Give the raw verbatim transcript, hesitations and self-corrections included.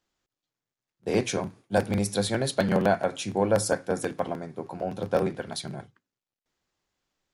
De hecho, la administración española archivó las actas del Parlamento como un tratado internacional.